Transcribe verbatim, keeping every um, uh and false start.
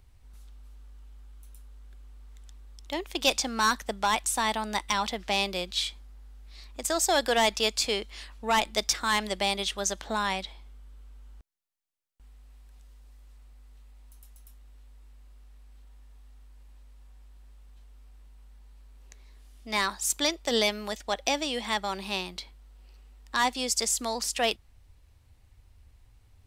Don't forget to mark the bite side on the outer bandage. It's also a good idea to write the time the bandage was applied. Now, splint the limb with whatever you have on hand. I've used a small straight